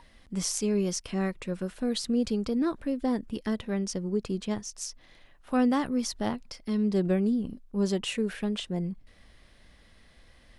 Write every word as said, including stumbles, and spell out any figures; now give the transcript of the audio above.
The serious character of a first meeting did not prevent the utterance of witty jests, for in that respect M. de Bernis was a true Frenchman.